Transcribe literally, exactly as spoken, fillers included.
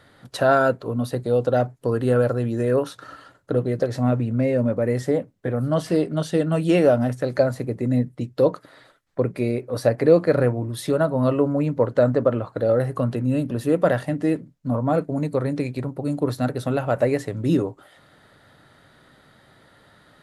Chat o no sé qué otra podría haber de videos. Creo que hay otra que se llama Vimeo, me parece, pero no sé, no sé, no llegan a este alcance que tiene TikTok, porque, o sea, creo que revoluciona con algo muy importante para los creadores de contenido, inclusive para gente normal, común y corriente que quiere un poco incursionar, que son las batallas en vivo.